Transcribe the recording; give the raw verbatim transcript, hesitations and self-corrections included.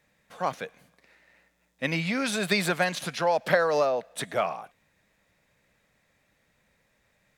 prophet. And he uses these events to draw a parallel to God.